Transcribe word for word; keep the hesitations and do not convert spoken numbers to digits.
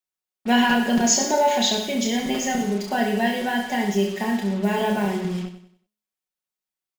bahabwa amasomo abafasha kwinjira neza mu butwari bari batangiye kandi ubu barabanye